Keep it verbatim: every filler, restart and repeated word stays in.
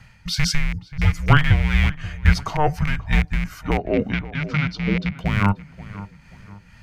See, see, with Radiant League is confident it can oh, in infinite multiplayer